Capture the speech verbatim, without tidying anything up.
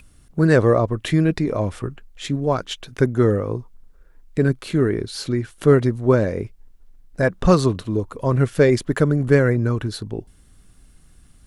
Whenever opportunity offered, she watched the girl in a curiously furtive way, that puzzled look on her face becoming very noticeable.